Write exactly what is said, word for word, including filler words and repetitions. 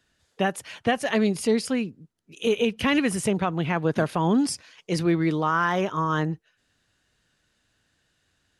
That's, that's, I mean, seriously, it, it kind of is the same problem we have with our phones is we rely on